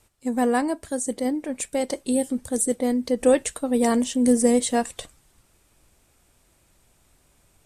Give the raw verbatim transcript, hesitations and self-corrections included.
Er war lange Präsident und später Ehrenpräsident der Deutsch-Koreanischen Gesellschaft.